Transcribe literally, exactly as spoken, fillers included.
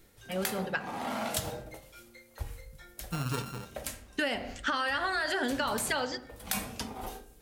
很优秀，对吧？嗯，对。对，好，然后呢就很搞笑，就